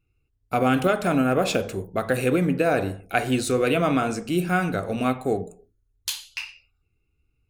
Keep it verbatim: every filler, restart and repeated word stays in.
Abantu ataano na bashatu bakaheebwa emidaari ah'izooba ry'amamanzi g'ihanga omwaka ogu.